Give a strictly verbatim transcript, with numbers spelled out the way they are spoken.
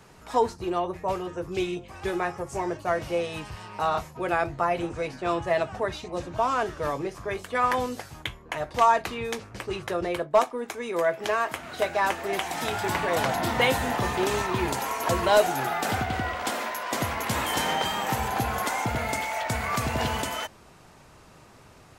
posting all the photos of me during my performance art days uh, when I'm biting Grace Jones. And of course, she was a Bond girl. Miss Grace Jones, I applaud you. Please donate a buck or three, or if not, check out this teaser trailer. Thank you for being you. I love you.